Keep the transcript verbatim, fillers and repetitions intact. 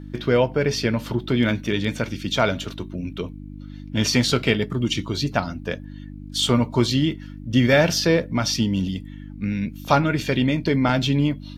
le tue opere siano frutto di un'intelligenza artificiale a un certo punto, nel senso che le produci così tante, sono così diverse ma simili, mh, fanno riferimento a immagini